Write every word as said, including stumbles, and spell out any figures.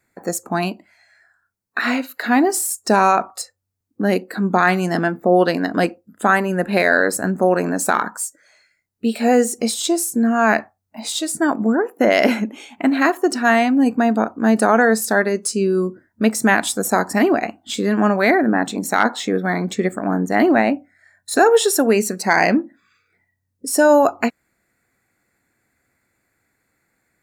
at this point, I've kind of stopped like combining them and folding them, like finding the pairs and folding the socks, because it's just not, it's just not worth it. And half the time, like my, my daughter started to mix match the socks anyway. She didn't want to wear the matching socks. She was wearing two different ones anyway. So that was just a waste of time. So I